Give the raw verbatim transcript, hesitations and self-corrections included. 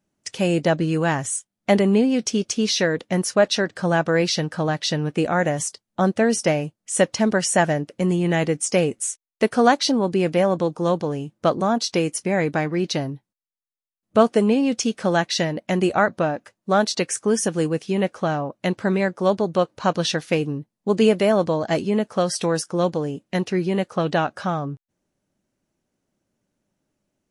K W S, and a new U T t-shirt and sweatshirt collaboration collection with the artist, on Thursday, September seventh in the United States. The collection will be available globally, but launch dates vary by region. Both the new U T collection and the art book, launched exclusively with Uniqlo and premier global book publisher Phaidon, will be available at Uniqlo stores globally and through Uniqlo dot com.